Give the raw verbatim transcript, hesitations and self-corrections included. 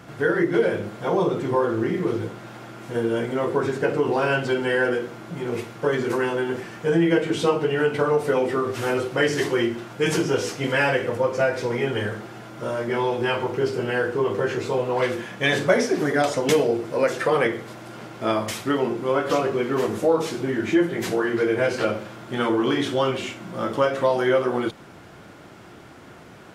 Very good. That wasn't too hard to read, was it? And, uh, you know, of course, it's got those lines in there that, you know, sprays it around in it. And then you got your sump and your internal filter. And that is basically, this is a schematic of what's actually in there. Uh, get a little damper piston there, coolant pressure solenoid. And it's basically got some little electronic, uh, driven, electronically driven forks that do your shifting for you, but it has to, you know, release one uh, clutch while the other one is